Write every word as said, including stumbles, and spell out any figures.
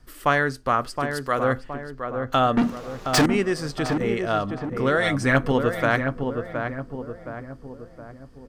fires Bob Stoops' brother. Bob brother. Um, brother. Um, to me, this is just a um, glaring example of the fact.